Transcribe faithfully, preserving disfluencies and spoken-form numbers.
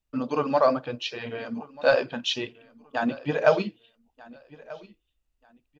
إن دور المرأة ما كانش ما كانش يعني كبير قوي.